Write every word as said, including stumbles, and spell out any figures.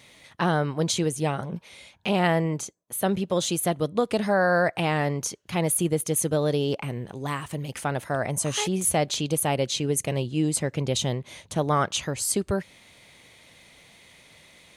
um, when she was young. And some people, she said, would look at her and kind of see this disability and laugh and make fun of her. And so what? she said she decided she was going to use her condition to launch her super